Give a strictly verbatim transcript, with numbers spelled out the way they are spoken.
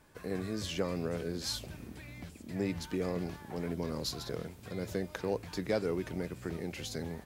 And his genre is leads beyond what anyone else is doing. And I think together we can make a pretty interesting